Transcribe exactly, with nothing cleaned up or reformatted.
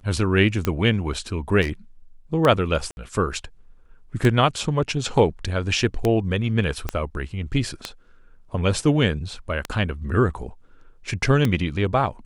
As the rage of the wind was still great, though rather less than at first, we could not so much as hope to have the ship hold many minutes without breaking in pieces, unless the winds, by a kind of miracle, should turn immediately about.